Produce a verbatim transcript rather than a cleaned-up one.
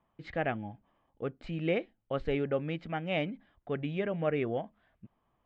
mich karang'o? Otile oseyudo mich mang'eny kod yiero moriwo